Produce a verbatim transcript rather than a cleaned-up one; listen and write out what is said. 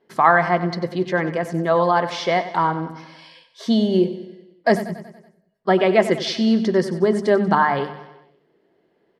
far ahead into the future and I guess know a lot of shit. Um, he, uh, like, I guess achieved this wisdom by